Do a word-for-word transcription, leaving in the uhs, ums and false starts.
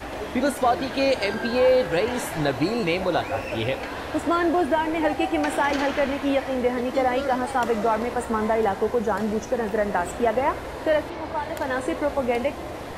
Peoples party के M P A rice Nabeel ने मुलाकात की है। उस्मान बुज़दार ने हल्के के मसाइल हल करने की यकीन दहानी कराई। कहा साबिक दौर में पसमानदा इलाकों को जानबूझकर नजरअंदाज किया गया। तरक्की मुखालिफ अनासिर प्रोपेगेंडा